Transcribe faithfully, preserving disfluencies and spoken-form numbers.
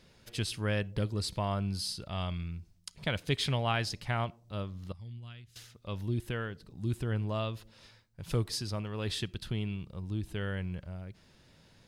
Just read Douglas Spahn's um, kind of fictionalized account of the home life of Luther. It's Luther in Love. It focuses on the relationship between Luther and uh,